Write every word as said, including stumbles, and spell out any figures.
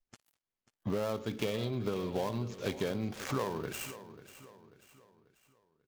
where the game will once again flourish.